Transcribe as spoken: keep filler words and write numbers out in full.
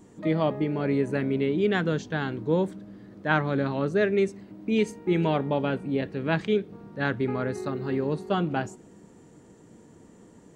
ها بیماری زمینه‌ای نداشتند گفت در حال حاضر نیز بیست بیمار با وضعیت وخیم در بیمارستان‌های استان بسته